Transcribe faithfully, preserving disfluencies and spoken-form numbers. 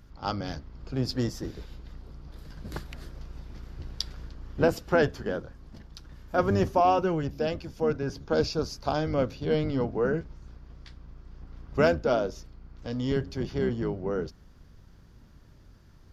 Amen. Please be seated. Let's pray together. Heavenly Father, we thank you for this precious time of hearing your word. Grant us an ear to hear your words.